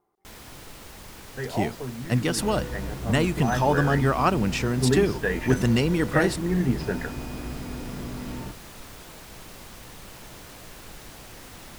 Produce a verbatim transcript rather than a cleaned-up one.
Cute. And guess what? Now you can call them on your auto insurance too, with the Name Your Price Community Center.